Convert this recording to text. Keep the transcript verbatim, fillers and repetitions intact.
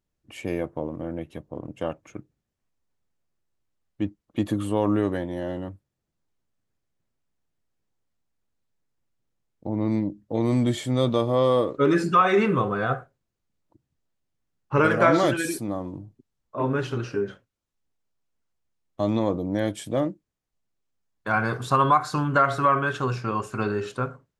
şey yapalım, örnek yapalım. Cart curt. Bir, bir tık zorluyor beni yani. Onun onun dışında daha Öylesi daha iyi değil mi ama ya? Paranın öğrenme karşılığını veriyor, açısından mı? almaya çalışıyor. Anlamadım. Ne açıdan? Yani sana maksimum dersi vermeye çalışıyor o sürede işte.